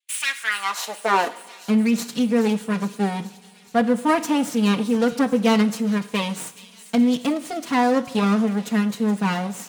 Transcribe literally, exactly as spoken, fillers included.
suffering as she thought, and reached eagerly for the food. But before tasting it, he looked up again into her face, and the infantile appeal had returned to his eyes.